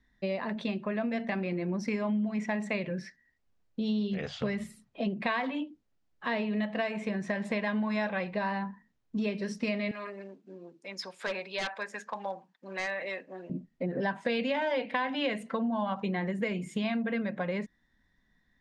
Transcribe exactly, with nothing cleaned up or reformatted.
Eh, aquí en Colombia también hemos sido muy salseros y Eso. pues en Cali hay una tradición salsera muy arraigada y ellos tienen un, un- en su feria, pues es como una, eh, un- la feria de Cali es como a finales de diciembre, me parece,